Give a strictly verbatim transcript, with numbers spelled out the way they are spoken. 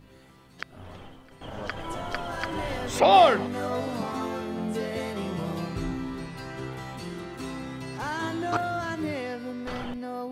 Sword!